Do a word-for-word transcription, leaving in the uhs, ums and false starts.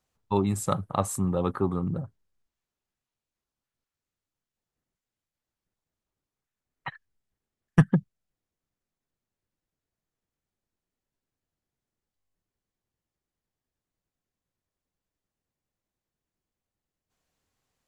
o insan aslında bakıldığında.